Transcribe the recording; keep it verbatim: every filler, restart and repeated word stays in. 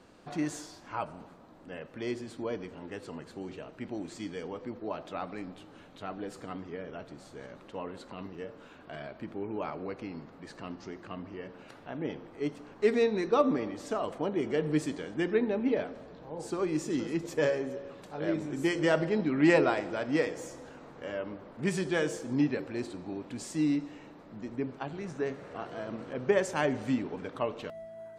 Artists have uh, places where they can get some exposure. People will see there, where people who are traveling, travelers come here, that is, uh, tourists come here, uh, people who are working in this country come here. I mean, it, even the government itself, when they get visitors, they bring them here. Oh, so you see, it, uh, um, they, they are beginning to realize that, yes, um, visitors need a place to go to see the, the, at least the, uh, um, a bird's eye view of the culture.